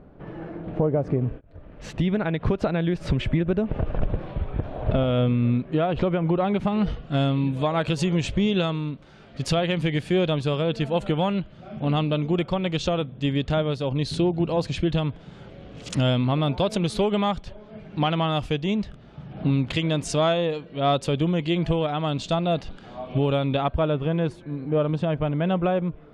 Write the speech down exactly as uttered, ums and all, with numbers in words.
Vollgas geben. Steven, eine kurze Analyse zum Spiel bitte. Ähm, ja, ich glaube, wir haben gut angefangen, ähm, waren aggressiv im Spiel, haben die Zweikämpfe geführt, haben sie auch relativ oft gewonnen und haben dann gute Konter gestartet, die wir teilweise auch nicht so gut ausgespielt haben. Ähm, haben dann trotzdem das Tor gemacht, meiner Meinung nach verdient, und kriegen dann zwei, ja, zwei dumme Gegentore, einmal ein Standard, wo dann der Abpraller drin ist. Ja, da müssen wir eigentlich bei den Männern bleiben.